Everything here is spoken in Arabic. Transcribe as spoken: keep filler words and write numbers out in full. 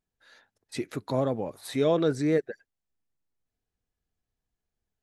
في الكهرباء صيانة زيادة.